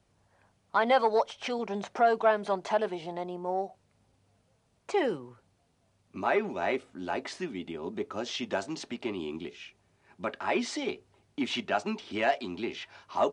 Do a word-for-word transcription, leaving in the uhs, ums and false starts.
I never watch children's programmes on television anymore. Two. My wife likes the video because she doesn't speak any English. But I say, if she doesn't hear English, how